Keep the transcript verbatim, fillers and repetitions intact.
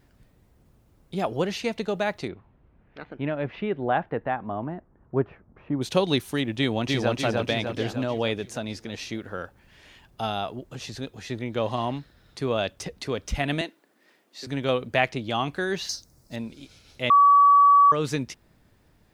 Yeah, what does she have to go back to? Nothing. You know, if she had left at that moment, which she was totally free to do once she's outside she's the out, bank, out, there's no out, way that out, Sonny's going to shoot her. Uh, she's she's going to go home to a t- to a tenement. She's going to go back to Yonkers and and frozen. T-